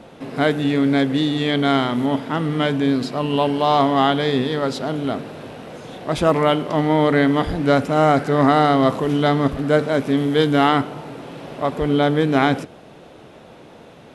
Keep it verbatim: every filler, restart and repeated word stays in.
هدي نبينا محمد صلى الله عليه وسلم، وشر الأمور محدثاتها، وكل محدثة بدعة، وكل بدعة